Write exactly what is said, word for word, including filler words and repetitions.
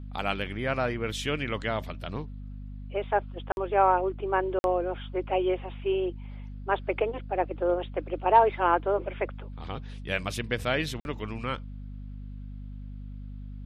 a la alegría, a la diversión y lo que haga falta, ¿no? Exacto, estamos ya ultimando los detalles así más pequeños para que todo esté preparado y salga todo perfecto. Ajá. Y además empezáis, bueno, con una